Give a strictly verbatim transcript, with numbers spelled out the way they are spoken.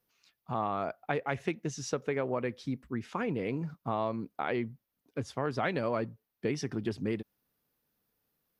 uh, I, I think this is something I want to keep refining. Um, I, as far as I know, I basically just made